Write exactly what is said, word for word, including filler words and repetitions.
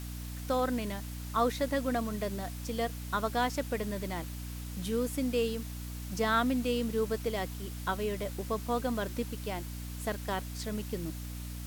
ക്തോർണിന് ഔഷധഗുണമുണ്ടെന്ന് ചിലർ അവകാശപ്പെടുന്നതിനാൽ ജ്യൂസിന്റെയും ജാമിന്റെയും രൂപത്തിലാക്കി അവയുടെ ഉപഭോഗം വർദ്ധിപ്പിക്കാൻ സർക്കാർ ശ്രമിക്കുന്നു.